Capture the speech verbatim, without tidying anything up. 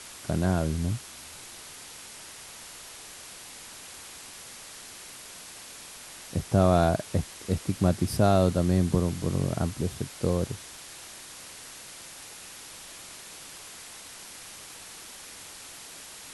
cannabis, ¿no? Estaba estigmatizado también por, por amplios sectores.